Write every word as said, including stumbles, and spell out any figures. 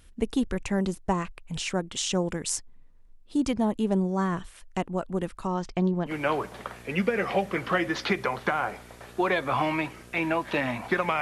The keeper turned his back and shrugged his shoulders. He did not even laugh at what would have caused anyone... You know it, and you better hope and pray this kid don't die. Whatever, homie. Ain't no thing. Get him out.